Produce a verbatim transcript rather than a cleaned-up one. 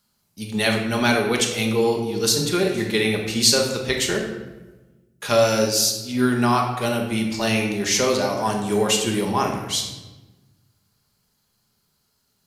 you never, no matter which angle you listen to it, you're getting a piece of the picture, because you're not going to be playing your shows out on your studio monitors.